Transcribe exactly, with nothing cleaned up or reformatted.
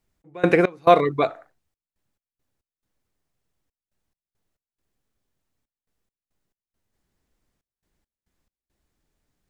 بقى انت كده بتهرج بقى.